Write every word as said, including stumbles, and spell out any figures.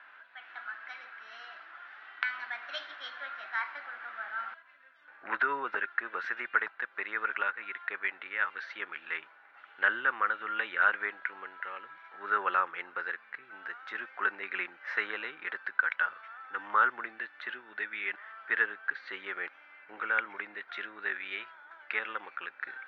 உதவுவதற்கு வசதி படைத்த பெரியவர்களாக இருக்க வேண்டிய அவசியமில்லை. நல்ல மனதுள்ள யார் வேண்டுமென்றாலும் உதவலாம் என்பதற்கு இந்த சிறு குழந்தைகளின் செயலை எடுத்துக்காட்டாகும். நம்மால் முடிந்த சிறு உதவியை பிறருக்கு செய்ய வேண்டும். உங்களால் முடிந்த சிறு உதவியை கேரள மக்களுக்கு